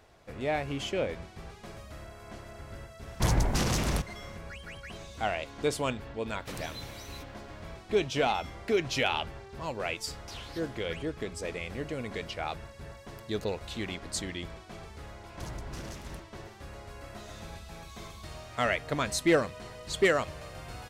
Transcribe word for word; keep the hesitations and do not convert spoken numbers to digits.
Yeah, he should. Alright, this one will knock him down. Good job, good job. Alright, you're good, you're good, Zidane. You're doing a good job. You little cutie patootie. Alright, come on, spear him. Spear him.